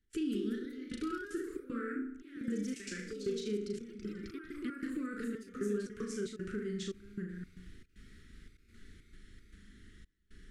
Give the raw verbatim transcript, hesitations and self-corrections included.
theme, both the core and the district which it defended, and the core commander was also a provincial governor.